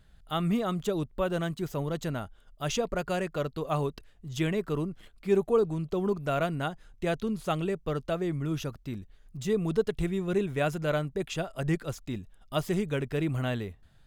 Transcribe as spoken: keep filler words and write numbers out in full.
आम्ही आमच्या उत्पादनांची संरचना अशा प्रकारे करतो आहोत जेणेकरून किरकोळ गुंतवणूकदारांना त्यातून चांगले परतावे मिळू शकतील, जे मुदत ठेवीवरील व्याजदरांपेक्षा अधिक असतील, असेही गडकरी म्हणाले.